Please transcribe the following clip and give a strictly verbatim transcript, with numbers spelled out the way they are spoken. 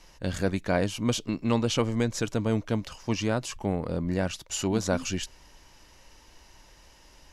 radicais, mas não deixa obviamente de ser também um campo de refugiados com uh, milhares de pessoas a registro.